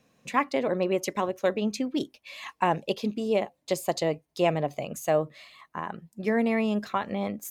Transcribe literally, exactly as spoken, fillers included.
contracted, or maybe it's your pelvic floor being too weak. Um, it can be a, just such a gamut of things. So um, urinary incontinence,